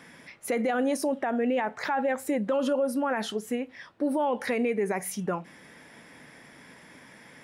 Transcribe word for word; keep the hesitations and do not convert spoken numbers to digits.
Ces derniers sont amenés à traverser dangereusement la chaussée, pouvant entraîner des accidents.